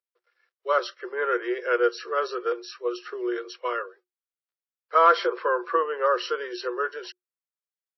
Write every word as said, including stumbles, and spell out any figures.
West community and its residents was truly inspiring. Passion for improving our city's emergency